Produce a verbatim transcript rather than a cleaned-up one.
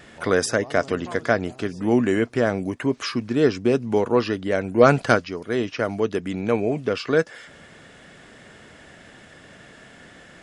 کڵێسای کاتۆلیکەکانی کردووە و لەوێ پێیان گوتووە پش و درێژ بێت بۆ ڕۆژێک یان دوان تا جێوڕێیەکیان بۆ دەبیننەوە و دەشڵێت